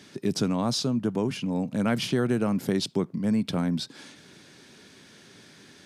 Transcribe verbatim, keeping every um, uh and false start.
It's an awesome devotional, and I've shared it on Facebook many times.